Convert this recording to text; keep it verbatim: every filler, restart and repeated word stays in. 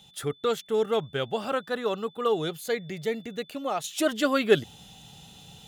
ଛୋଟ ଷ୍ଟୋରର ବ୍ୟବହାରକାରୀ ଅନୁକୂଳ ୱେବସାଇଟ୍ ଡିଜାଇନଟି ଦେଖି ମୁଁ ଆଶ୍ଚର୍ଯ୍ୟ ହୋଇଗଲି।